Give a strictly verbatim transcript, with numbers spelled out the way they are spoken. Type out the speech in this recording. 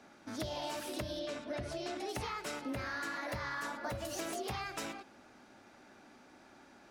Если большие друзья на работе все.